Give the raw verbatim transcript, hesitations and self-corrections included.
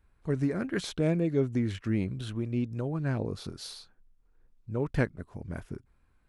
For the understanding of these dreams, we need no analysis, no technical method.